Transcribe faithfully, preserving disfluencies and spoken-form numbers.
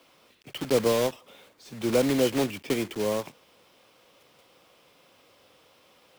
Tout d'abord, c'est de l'aménagement du territoire.